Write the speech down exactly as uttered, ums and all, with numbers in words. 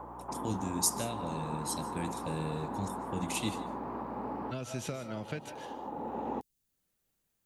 Trop de stars, euh, ça peut être euh, contre-productif. Non, c'est ça, mais en fait,